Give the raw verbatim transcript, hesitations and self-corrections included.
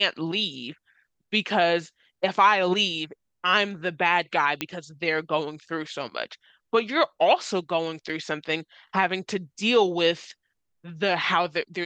can't leave because if I leave, I'm the bad guy because they're going through so much. But you're also going through something, having to deal with the how the,